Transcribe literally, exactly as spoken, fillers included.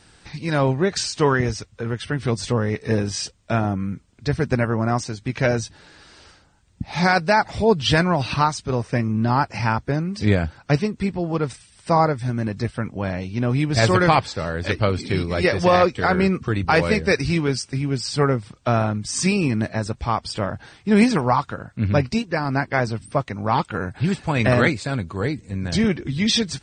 you know, Rick's story is Rick Springfield's story is um, different than everyone else's because had that whole General Hospital thing not happened, yeah. I think people would have thought of him in a different way. You know, he was as sort a of pop star as opposed to like yeah, this well, actor, I mean, pretty boy. I think or, that he was he was sort of um, seen as a pop star. You know, he's a rocker. Mm-hmm. Like deep down, that guy's a fucking rocker. He was playing and, great, sounded great in that. Dude, you should